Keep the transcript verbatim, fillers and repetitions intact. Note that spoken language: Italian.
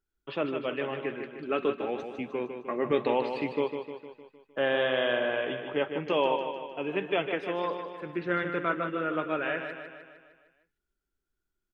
social parliamo anche del lato tossico, ma proprio tossico, eh, in cui appunto, ad esempio, anche solo semplicemente parlando della palestra,